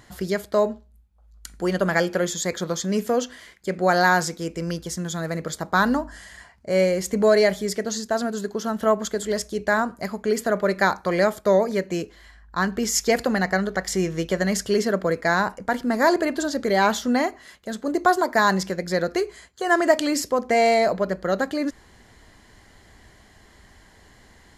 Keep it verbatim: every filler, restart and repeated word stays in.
φύγει αυτό, που είναι το μεγαλύτερο ίσως έξοδο συνήθως και που αλλάζει και η τιμή και συνήθως ανεβαίνει προς τα πάνω. Ε, στην πορεία αρχίζεις και το συζητάς με τους δικούς σου ανθρώπους και τους λες: κοίτα, έχω κλείσει τα αεροπορικά. Το λέω αυτό γιατί αν πεις σκέφτομαι να κάνω το ταξίδι και δεν έχεις κλείσει αεροπορικά, υπάρχει μεγάλη περίπτωση να σε επηρεάσουν και να σου πούν τι πας να κάνεις και δεν ξέρω τι, και να μην τα κλείσεις ποτέ. Οπότε πρώτα κλείνεις